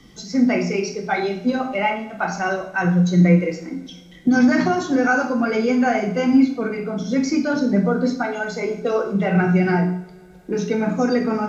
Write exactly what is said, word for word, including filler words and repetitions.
sesenta y seis, que falleció el año pasado a los ochenta y tres años. Nos deja su legado como leyenda del tenis porque con sus éxitos el deporte español se hizo internacional. Los que mejor le conocen